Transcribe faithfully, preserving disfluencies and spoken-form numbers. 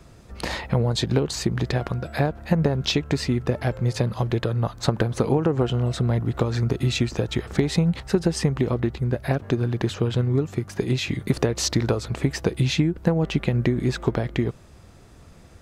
And once it loads, simply tap on the app and then check to see if the app needs an update or not. Sometimes the older version also might be causing the issues that you are facing, so just simply updating the app to the latest version will fix the issue. If that still doesn't fix the issue, then what you can do is go back to your